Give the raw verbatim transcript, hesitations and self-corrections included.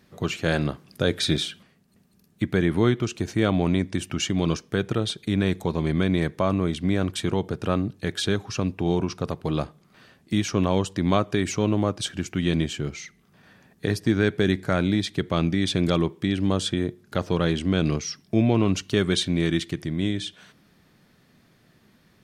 τριακόσια ένα τα εξής. Η περιβόητος και θεία μονή της του Σίμωνος Πέτρας είναι οικοδομημένη επάνω εις μίαν ξηρόπετραν εξέχουσαν του όρους κατά πολλά. Ίσο ναός τιμάται εις όνομα της Χριστού γεννήσεως. Έστι δε περί καλής και παντής εγκαλοπίσμαση καθοραϊσμένος, ου μόνον σκεύεσιν ιερείς και τιμίης,